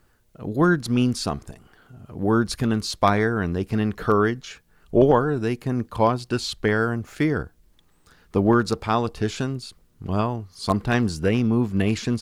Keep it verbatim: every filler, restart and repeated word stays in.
Uh, words mean something. Uh, words can inspire and they can encourage, or they can cause despair and fear. The words of politicians, well, sometimes they move nations